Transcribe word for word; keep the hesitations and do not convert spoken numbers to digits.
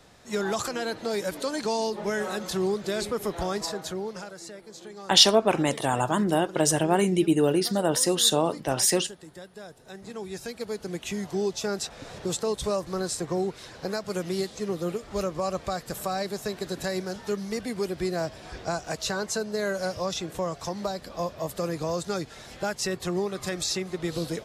Això va permetre a la banda preservar l'individualisme del seu so, dels seus...